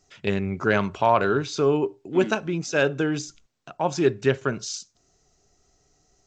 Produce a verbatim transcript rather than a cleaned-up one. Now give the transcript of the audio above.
in Graham Potter. So with mm. that being said, there's obviously a difference